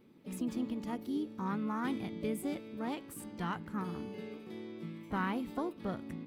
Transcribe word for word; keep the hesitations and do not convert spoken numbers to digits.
Lexington, Kentucky, online at visit lex dot com. Buy Folk Book,